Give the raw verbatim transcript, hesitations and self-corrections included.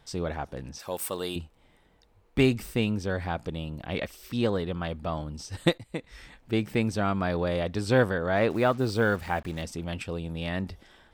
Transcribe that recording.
See what happens. Hopefully, big things are happening. I, I feel it in my bones. Big things are on my way. I deserve it, right? We all deserve happiness eventually in the end.